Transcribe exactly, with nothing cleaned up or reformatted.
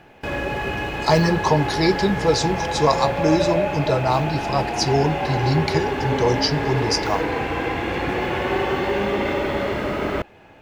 Einen konkreten Versuch zur Ablösung unternahm die Fraktion Die Linke im Deutschen Bundestag.